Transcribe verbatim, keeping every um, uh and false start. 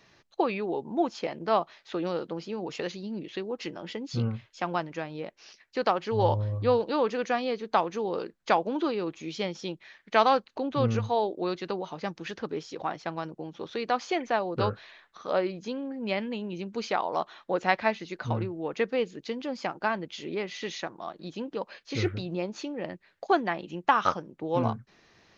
迫于我目前的所拥有的东西，因为我学的是英语，所以我只能申请相关的专业，嗯、就导致我又、哦、又有这个专业，就导致我找工作也有局限性。找到工作之后，嗯、我又觉得我好像不是特别喜欢相关的工作，所以到现在我都和已经年龄已经不小了，我才开始去考虑我这辈子真正想干的职业是什么。已经有其实比年轻人困难已经大很多了。嗯